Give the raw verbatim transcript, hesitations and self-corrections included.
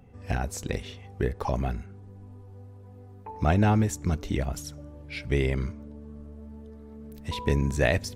Herzlich willkommen. Mein Name ist Matthias Schwem. Ich bin selbst